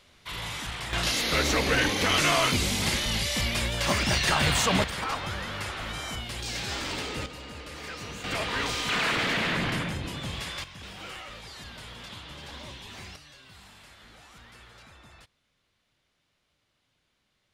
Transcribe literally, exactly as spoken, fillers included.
Special beam cannon! Oh, that guy has so much power! Stop you!